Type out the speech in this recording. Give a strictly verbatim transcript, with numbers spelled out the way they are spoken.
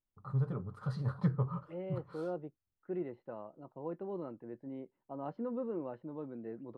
組み立てるの難しいなっていうのは。ええ、それはびっくりでした。なんかホワイトボードなんて別に、あの足の部分は足の部分でも